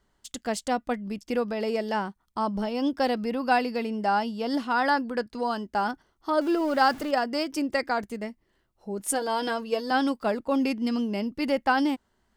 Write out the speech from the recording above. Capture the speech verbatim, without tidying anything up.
ಅಷ್ಟ್ ಕಷ್ಟಪಟ್ ಬಿತ್ತಿರೋ ಬೆಳೆಯೆಲ್ಲ ಆ ಭಯಂಕರ ಬಿರುಗಾಳಿಗಳಿಂದ ಎಲ್ಲ್ ಹಾಳಾಗ್ಬಿಡತ್ವೋ ಅಂತ ಹಗ್ಲೂ ರಾತ್ರಿ ಅದೇ ಚಿಂತೆ ಕಾಡ್ತಿದೆ. ಹೋದ್ಸಲ ನಾವ್ ಎಲ್ಲನೂ ಕಳ್ಕೊಂಡಿದ್ದು ನಿಮ್ಗ್ ನೆನ್ಪಿದೆ ತಾನೇ?